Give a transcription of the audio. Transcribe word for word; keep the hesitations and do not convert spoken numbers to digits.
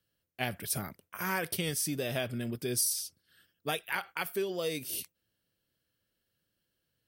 after time. I can't see that happening with this. Like, I, I feel like